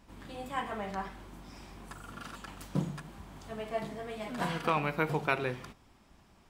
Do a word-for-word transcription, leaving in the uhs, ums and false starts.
พี่นิชาทำไมคะทำไมกันฉันจะไปยัดกล้องไม่ค่อยโฟกัสเลย